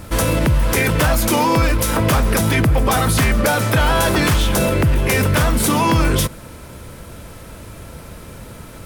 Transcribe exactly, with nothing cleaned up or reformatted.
И тоскует, пока ты по барам себя тратишь и танцуешь.